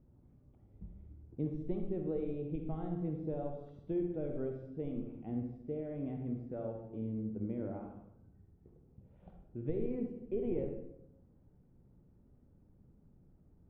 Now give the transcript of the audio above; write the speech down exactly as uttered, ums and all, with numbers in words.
Instinctively, he finds himself stooped over a sink and staring at himself in the mirror. These idiots